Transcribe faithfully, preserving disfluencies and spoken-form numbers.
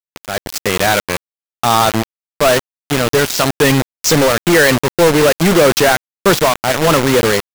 I stayed out of it. Um, but, you know, there's something similar here. And before we let you go, Jack, first of all, I want to reiterate,